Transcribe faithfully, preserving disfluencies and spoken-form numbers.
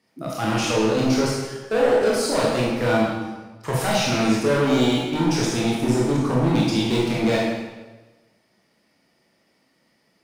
financial interest, but also I think um, professional is very interesting. If it's a good community, they can get